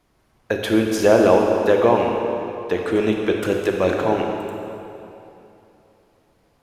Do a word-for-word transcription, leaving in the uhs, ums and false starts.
Ertönt sehr laut der Gong, der König betritt den Balkon.